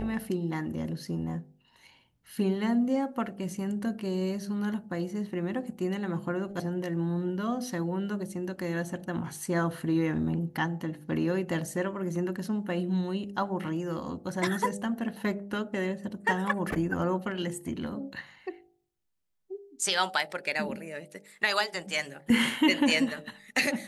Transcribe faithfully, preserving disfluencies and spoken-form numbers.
irme a Finlandia, Lucina. Finlandia porque siento que es uno de los países, primero, que tiene la mejor educación del mundo, segundo, que siento que debe ser demasiado frío y a mí me encanta el frío, y tercero, porque siento que es un país muy aburrido, o sea, no sé, es tan perfecto que debe ser tan aburrido, algo por el estilo. Sí, va a un país porque era aburrido, ¿viste? No, igual te entiendo, te entiendo.